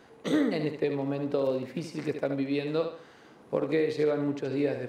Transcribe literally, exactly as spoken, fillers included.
en este momento difícil que están viviendo, porque llevan muchos días de